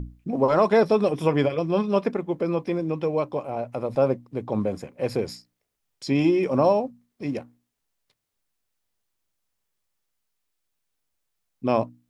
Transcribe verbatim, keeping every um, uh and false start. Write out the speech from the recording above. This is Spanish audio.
Bueno, que esto no, entonces olvídalo. No, no te preocupes, no tienes, no te voy a, co- a- a tratar de, de convencer. Ese es sí o no y ya. No.